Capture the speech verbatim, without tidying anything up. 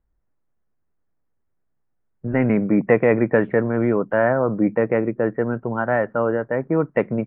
नहीं नहीं, BTech agriculture में भी होता है, और बीटेक एग्रीकल्चर में तुम्हारा ऐसा हो जाता है कि वो टेक्निक